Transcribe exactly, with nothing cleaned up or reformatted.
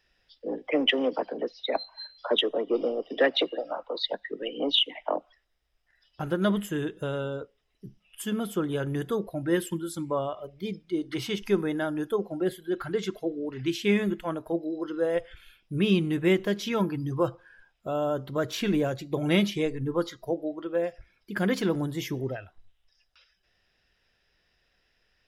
템종이 받은 데서 가지고 이런 것도 다 찍으러 나도서 표현 연습해요. 안다나부츠 어 주무솔이야 뉴도 공배 순두선바 디 디시스케메나 뉴도 공배 순두 칸데시 고고리 디시행이 토나 고고르베 미 뉴베타 치용기 뉴바 어 두바 칠이야 직 동네 지역 뉴바 치 고고르베 디 칸데치로 문지 슈구라라